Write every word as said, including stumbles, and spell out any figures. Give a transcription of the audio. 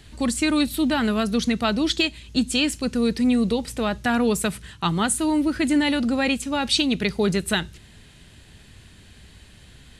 Курсируют суда на воздушной подушке, и те испытывают неудобства от торосов. О массовом выходе на лед говорить вообще не приходится.